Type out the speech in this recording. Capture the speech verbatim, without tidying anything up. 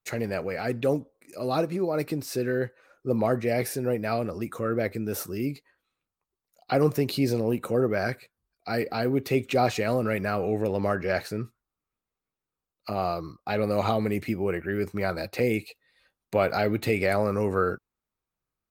trending that way. I don't, a lot of people want to consider Lamar Jackson right now an elite quarterback in this league. I don't think he's an elite quarterback. I, I would take Josh Allen right now over Lamar Jackson. Um, I don't know how many people would agree with me on that take, but I would take Allen over